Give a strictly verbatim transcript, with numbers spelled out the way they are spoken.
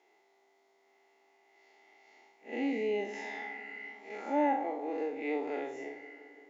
привет игра в белгороде